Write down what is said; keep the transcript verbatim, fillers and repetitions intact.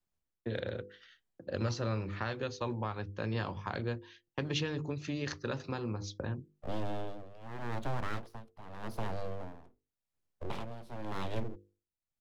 آه، مثلا حاجة صلبة عن التانية أو حاجة، محبش يعني يكون في اختلاف ملمس، فاهم؟ يعني يعتبر عكسك، على مثلا بحب مثلا العجب